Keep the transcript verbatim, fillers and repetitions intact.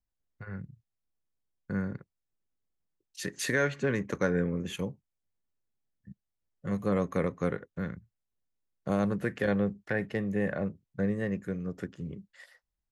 うん。うん。ち、違う人にとかでもでしょ？わかるわかるわかる。うん。あ、あの時、あの体験で、あ、何々くんの時に、